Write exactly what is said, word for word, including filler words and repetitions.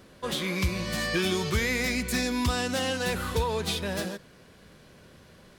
Любити мене не хоче.